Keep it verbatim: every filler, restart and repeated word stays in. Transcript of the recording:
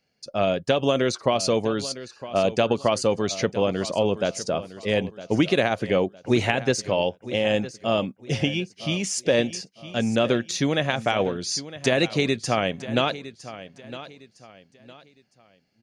Uh, double unders, crossovers, uh, double, unders, crossovers uh, double crossovers, uh, triple double unders, crossovers, all of that stuff. Unders, and that a week stuff. and a half ago, we had this call, and um, he he spent another two and a half hours dedicated time, not dedicated time, not dedicated time, not